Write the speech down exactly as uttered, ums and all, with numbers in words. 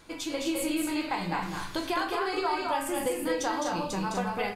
अच्छी लगी, इसीलिए मैंने पहना। तो क्या क्या मेरी और ड्रेसेस देखना चाहोगे जहाँ पर